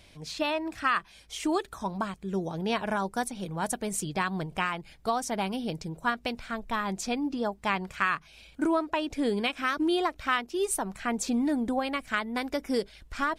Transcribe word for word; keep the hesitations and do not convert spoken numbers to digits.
เช่นค่ะชุดของบาทหลวงเนี่ยเราก็จะเห็นว่าจะเป็นสีดำเหมือนกันก็แสดงให้เห็นถึงความเป็นทางการเช่นเดียวกันค่ะรวมไปถึงนะคะมีหลักฐานที่สำคัญชิ้นหนึ่งด้วยนะคะนั่นก็คือภาพ